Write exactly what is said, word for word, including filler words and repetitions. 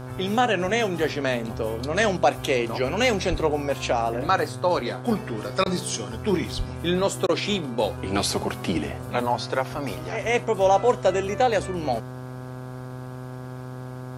Il mare non è un giacimento, non è un parcheggio, no. Non è un centro commerciale. Il mare è storia, cultura, tradizione, turismo. Il nostro cibo. Il nostro cortile. La nostra famiglia. È, è proprio la porta dell'Italia sul mondo.